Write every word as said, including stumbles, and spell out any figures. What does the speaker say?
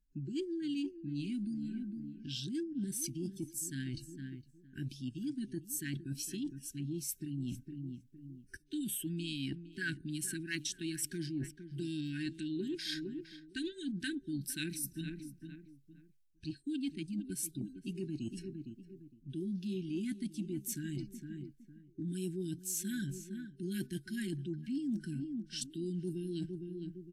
Было ли, не было, жил на свете царь. Объявил этот царь по всей своей стране. Кто сумеет так мне соврать, что я скажу? Да, это ложь, тому отдам полцарства. Приходит один пастух и говорит: долгие лета тебе, царь, у моего отца была такая дубинка, что он, бывало,